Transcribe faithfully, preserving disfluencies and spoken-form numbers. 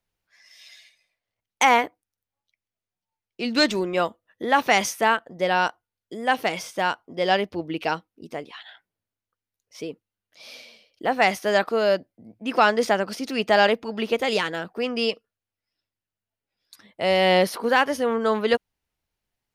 È il due giugno, la festa della la festa della Repubblica Italiana. Sì, la festa della co di quando è stata costituita la Repubblica Italiana, quindi ehm, scusate se non ve li ho